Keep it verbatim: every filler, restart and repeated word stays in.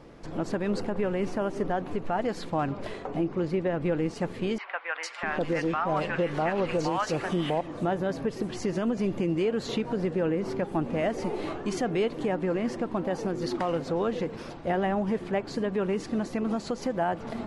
Nós sabemos que a violência ela se dá de várias formas, é, inclusive a violência física, a violência, a violência verbal, verbal, a violência simbólica, mas nós precisamos entender os tipos de violência que acontecem e saber que a violência que acontece nas escolas hoje, ela é um reflexo da violência que nós temos na sociedade.